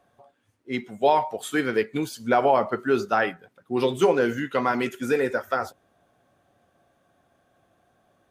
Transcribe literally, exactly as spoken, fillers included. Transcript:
et pouvoir poursuivre avec nous si vous voulez avoir un peu plus d'aide. Aujourd'hui, on a vu comment maîtriser l'interface.